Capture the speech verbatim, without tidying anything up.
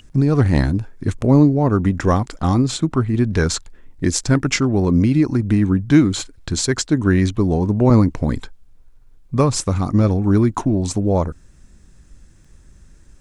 On the other hand, if boiling water be dropped on the superheated disc, its temperature will immediately be reduced to six degrees below the boiling point. Thus, the hot metal really cools the water.